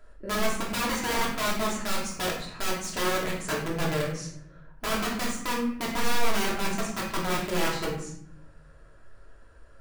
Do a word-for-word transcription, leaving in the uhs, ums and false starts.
The most devastating part of his hard story except the others. All the fiscal, the power of our unsuspected reactions.